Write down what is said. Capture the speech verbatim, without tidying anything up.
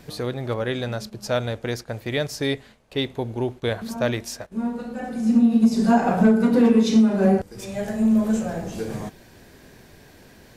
Сегодня говорили на специальной пресс-конференции кей-поп-группы в столице. Мы когда приземлились сюда, подготовили очень много. Я так немного знаю.